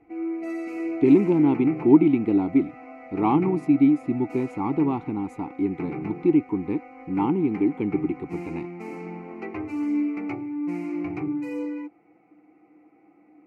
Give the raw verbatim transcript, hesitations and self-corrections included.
தெலுங்கானாவின் கோடிலிங்கலாவில் ராணோசிரி சிமுக சாதவாகனாசா என்ற முத்திரை கொண்ட நாணயங்கள் கண்டுபிடிக்கப்பட்டன.